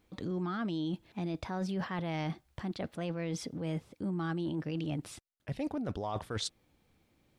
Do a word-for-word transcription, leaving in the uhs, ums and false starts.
umami, and it tells you how to punch up flavors with umami ingredients. I think when the blog first